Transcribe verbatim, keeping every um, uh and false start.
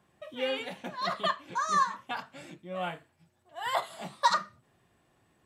You're, you're like.